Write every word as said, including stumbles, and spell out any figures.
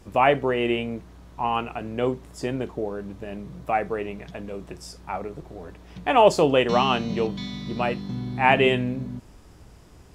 vibrating on a note that's in the chord than vibrating a note that's out of the chord. And also later on, you'll you might add in